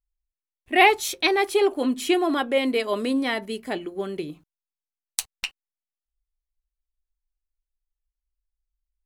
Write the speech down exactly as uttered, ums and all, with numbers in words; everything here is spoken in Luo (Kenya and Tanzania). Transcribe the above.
Rech en achiel kuom chiemo ma bende omi nyadhi Kaluondi.